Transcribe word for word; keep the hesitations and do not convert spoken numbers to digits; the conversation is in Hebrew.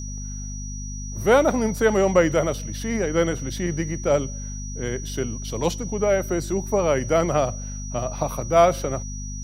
ואנחנו נמצאים היום בעידן השלישי, העידן השלישי דיגיטל של שלוש נקודה אפס, שהוא כבר העידן החדש.